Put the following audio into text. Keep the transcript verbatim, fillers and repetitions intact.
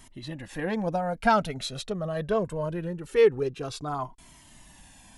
He's interfering with our accounting system, and I don't want it interfered with just now.